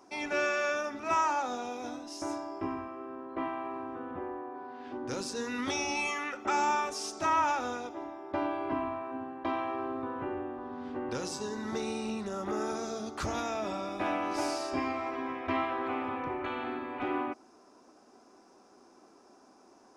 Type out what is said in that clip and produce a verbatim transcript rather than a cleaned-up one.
I'm lost doesn't mean I'll stop, doesn't mean I'm across.